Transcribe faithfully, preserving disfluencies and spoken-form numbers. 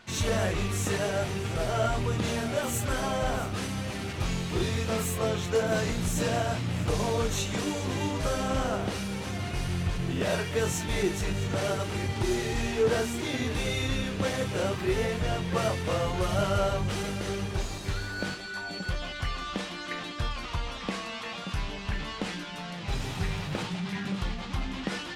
Общаемся, нам не до сна, мы наслаждаемся ночью луна. Ярко светит нам, и мы разделим это время пополам.